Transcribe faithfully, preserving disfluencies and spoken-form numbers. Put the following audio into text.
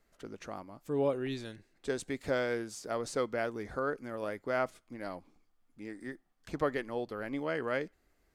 after the trauma. For what reason? Just because I was so badly hurt, and they were like, well, you know, you're, you're, people are getting older anyway, right?